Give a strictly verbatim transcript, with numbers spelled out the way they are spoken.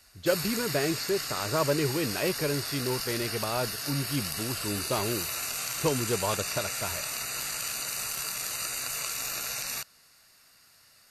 جب بھی میں بینک سے تازہ بنے ہوئے نئے کرنسی نوٹ لینے کے بعد ان کی بو سونگھتا ہوں تو مجھے بہت اچھا لگتا ہے۔